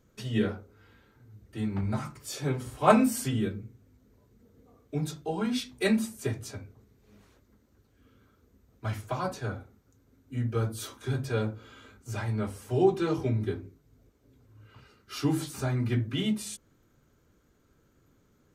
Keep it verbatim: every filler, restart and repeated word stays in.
hier den nackten Franz sehen und euch entsetzen. Mein Vater überzuckerte seine Forderungen, schuf sein Gebiet